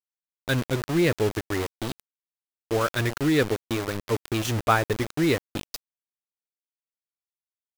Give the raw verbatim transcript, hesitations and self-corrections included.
an agreeable degree of heat, or an agreeable feeling occasioned by the degree of heat.